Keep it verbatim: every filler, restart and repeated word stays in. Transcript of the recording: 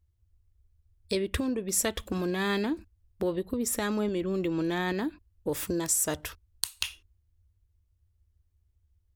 ebitundu bisatu ku munaana bw'obikubisaamu emirundi munaana ofuna ssatu.